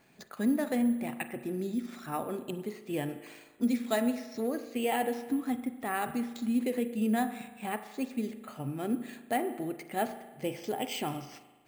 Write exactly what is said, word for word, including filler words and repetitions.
Gründerin der Akademie Frauen investieren. Und ich freue mich so sehr, dass du heute da bist, liebe Regina. Herzlich willkommen beim Podcast Wechsel als Chance.